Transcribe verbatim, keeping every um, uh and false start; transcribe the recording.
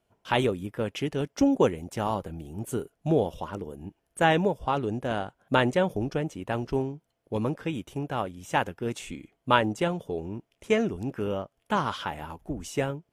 还有一个值得中国人骄傲的名字——莫华伦。在莫华伦的《满江红》专辑当中，我们可以听到以下的歌曲：《满江红》《天伦歌》《大海啊故乡》